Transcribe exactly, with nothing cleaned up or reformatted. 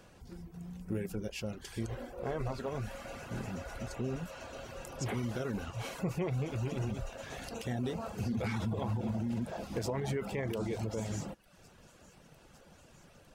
You ready for that shot of tequila? I am. How's it going? Mm-hmm. It's going. It's going better now. Candy? As long as you have candy, I'll get in the bag.